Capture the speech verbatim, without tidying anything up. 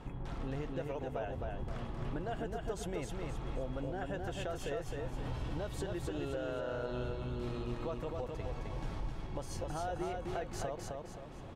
اللي هي الدفع الرباعي. من ناحية التصميم ومن ناحية الشاسيه نفس اللي بالكوادربورتي، بس هذه أقصر